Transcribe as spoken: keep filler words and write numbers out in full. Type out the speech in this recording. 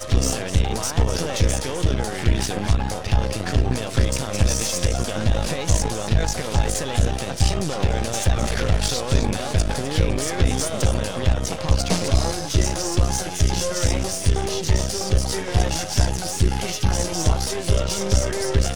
Serenade, spoiled, skullduggery, freezer, monocle, pelican, cool meal, free time, whenever staple gun, metal face, periscope, isolate, elephant, kimbo, paranoid, cyber, crush, soil, melt, king, space, domino, reality, apostrophe, origin, velocity, race, gentle, mystery, advertising, suitcase, planning, monsters, legend, murderers,